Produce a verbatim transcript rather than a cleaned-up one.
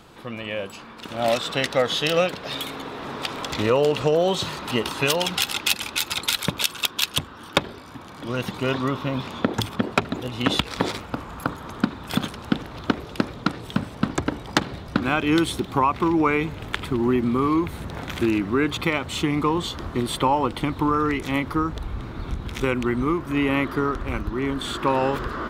from the edge. Now let's take our sealant. The old holes get filled with good roofing adhesive. And that is the proper way to remove the ridge cap shingles, install a temporary anchor, then remove the anchor and reinstall